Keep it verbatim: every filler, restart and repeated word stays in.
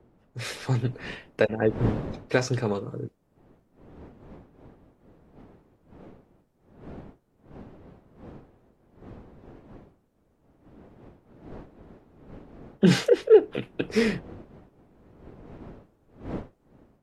von deiner alten Klassenkameradin.